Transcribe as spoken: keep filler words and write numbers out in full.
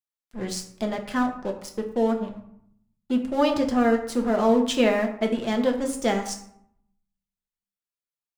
and account books before him. He pointed her to her old chair at the end of his desk.